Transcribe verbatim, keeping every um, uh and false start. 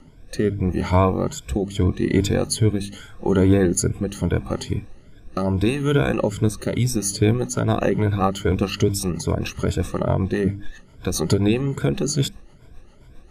Theken wie Harvard, Tokio, die E T H Zürich oder Yale sind mit von der Partie. A M D würde ein offenes K I-System mit seiner eigenen Hardware unterstützen, so ein Sprecher von A M D. Das Unternehmen könnte sich